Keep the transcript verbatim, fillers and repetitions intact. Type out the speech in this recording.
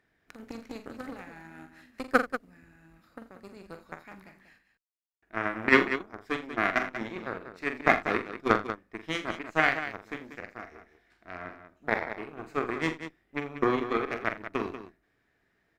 thông tin thi cũng rất là tích cực và không có cái gì gặp khó khăn cả. À, nếu nếu học sinh mà đăng ký ở trên bản giấy thường thì khi mà viết sai thì học sinh sẽ phải à, bỏ cái hồ sơ đấy đi, nhưng đối với tài khoản điện tử